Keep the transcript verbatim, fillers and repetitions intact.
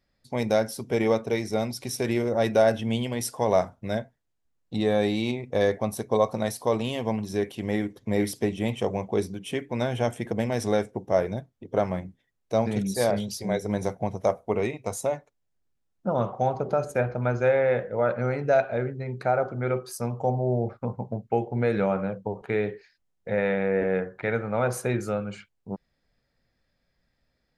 com idade superior a três anos, que seria a idade mínima escolar, né? E aí, é, quando você coloca na escolinha, vamos dizer que meio, meio expediente, alguma coisa do tipo, né? Já fica bem mais leve para o pai, né? E para a mãe. Então, o que que Sim, você acha? sim, Se mais sim. ou menos a conta tá por aí, tá certo? Não, a conta tá certa, mas é, eu, eu ainda, eu ainda encaro a primeira opção como um pouco melhor, né? Porque, é, querendo ou não, é seis anos